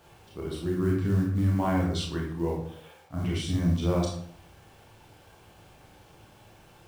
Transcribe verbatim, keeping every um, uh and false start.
But as we read through Nehemiah this week, we'll understand just